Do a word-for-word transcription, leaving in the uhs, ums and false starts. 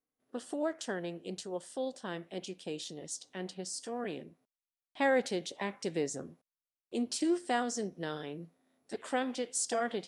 before turning into a full-time educationist and historian. Heritage activism. In two thousand nine, the Krumjet started